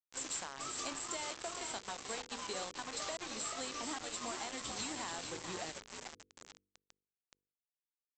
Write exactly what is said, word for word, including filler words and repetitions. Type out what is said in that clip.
exercise. Instead, focus on how great you feel, how much better you sleep, and how much more energy you have when you exercise.